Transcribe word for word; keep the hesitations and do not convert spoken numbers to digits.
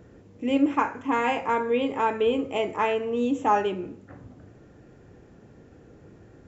Lim Hak Tai Amrin Amin and Aini Salim